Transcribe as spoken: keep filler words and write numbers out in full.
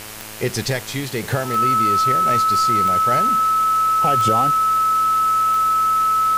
It's a Tech Tuesday. Carmi Levy is here. Nice to see you, my friend. Hi, John.